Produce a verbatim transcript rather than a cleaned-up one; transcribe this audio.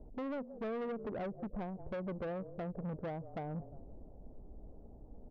Move us slowly up the icy path toward the door sunk in the dry sand.